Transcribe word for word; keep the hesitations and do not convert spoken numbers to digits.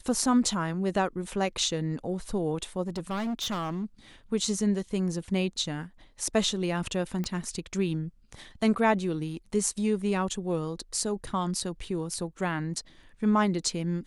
for some time without reflection or thought for the divine charm which is in the things of nature, especially after a fantastic dream, then gradually this view of the outer world, so calm, so pure, so grand, reminded him